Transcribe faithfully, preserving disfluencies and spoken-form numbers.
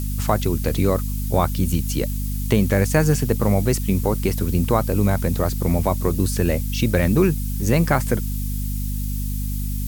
face ulterior o achiziție. Te interesează să te promovezi prin podcasturi din toată lumea pentru a-ți promova produsele și brandul? Zencastr